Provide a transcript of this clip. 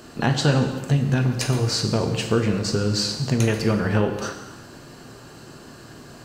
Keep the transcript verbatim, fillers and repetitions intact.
Actually, I don't think that'll tell us about which version this is. I think we have to go under help.